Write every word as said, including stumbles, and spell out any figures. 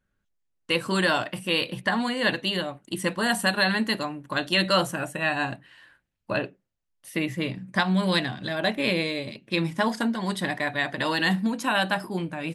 Te juro, es que está muy divertido y se puede hacer realmente con cualquier cosa, o sea, cual... Sí, sí, está muy bueno. La verdad que, que me está gustando mucho la carrera, pero bueno, es mucha data junta, ¿viste?